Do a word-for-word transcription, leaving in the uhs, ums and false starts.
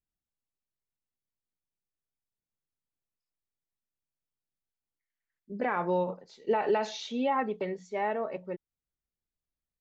Bravo, la, la scia di pensiero è quella